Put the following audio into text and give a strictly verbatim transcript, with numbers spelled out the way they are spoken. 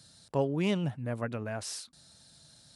but win nevertheless.